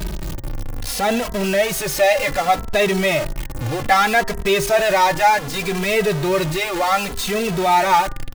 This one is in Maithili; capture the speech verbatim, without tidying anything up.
सन उन्नैस सय एकहत्तरि में भूटानक तेसर राजा जिग्मेद दोर्जे वाङछ्युग द्वारा